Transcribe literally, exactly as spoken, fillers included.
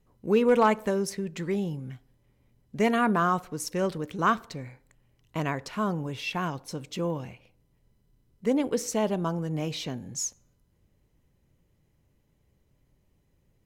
We were like those who dream. Then our mouth was filled with laughter, and our tongue with shouts of joy. Then it was said among the nations,